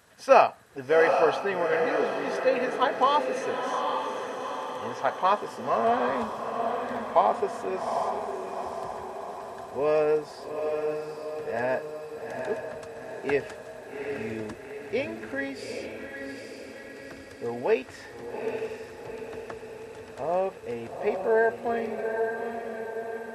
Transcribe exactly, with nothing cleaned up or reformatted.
So, the very first thing we're going to do is restate his hypothesis. His hypothesis, my hypothesis was that if you increase the weight of a paper airplane